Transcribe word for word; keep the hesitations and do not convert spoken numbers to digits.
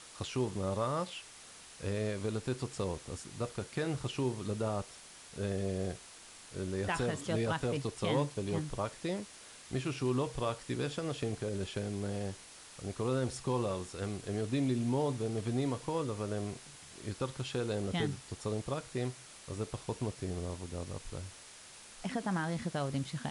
חשוב מהרעש ולתת תוצאות. אז דווקא כן חשוב לדעת לייצר, לייצר תוצאות כן, ולהיות כן. פרקטיים. מישהו שהוא לא פרקטי, ויש אנשים כאלה שהם, אני קורא להם סקולרס, הם, הם יודעים ללמוד והם מבינים הכל, אבל הם יותר קשה להם כן. לתת תוצרים פרקטיים, אז זה פחות מתאים לעבודה באפליי. איך אתה מעריך את העובדים שלך?